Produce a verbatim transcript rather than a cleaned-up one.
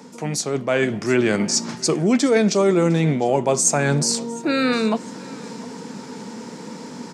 sponsored by Brilliant. So would you enjoy learning more about science? Hmm.